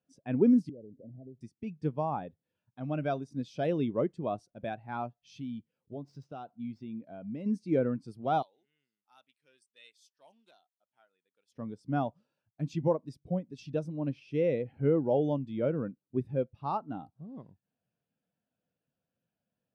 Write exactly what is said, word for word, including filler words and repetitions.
and women's deodorants and how there's this big divide. And one of our listeners, Shaylee, wrote to us about how she wants to start using uh, men's deodorants as well uh, because they're stronger. Apparently, they've got a stronger smell. And she brought up this point that she doesn't want to share her roll-on deodorant with her partner. Oh.